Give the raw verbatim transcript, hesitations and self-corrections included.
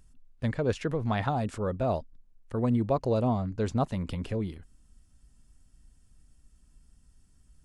Then cut a strip of my hide for a belt, for when you buckle it on, there's nothing can kill you.